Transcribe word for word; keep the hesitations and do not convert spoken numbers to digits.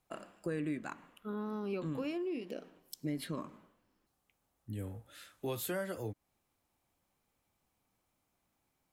呃规律吧。哦，有规律的。嗯、没错。有，我虽然是偶。